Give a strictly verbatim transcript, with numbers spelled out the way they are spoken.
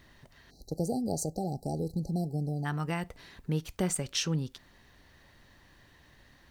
Csak az Engels a találka előtt, mintha meggondolná magát, még tesz egy sunyi.